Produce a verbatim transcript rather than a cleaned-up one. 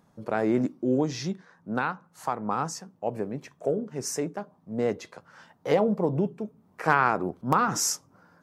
comprar ele hoje na farmácia, obviamente com receita médica. É um produto caro, mas